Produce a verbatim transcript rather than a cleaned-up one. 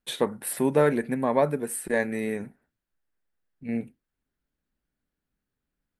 اشرب صودا الاتنين مع بعض بس يعني. مم.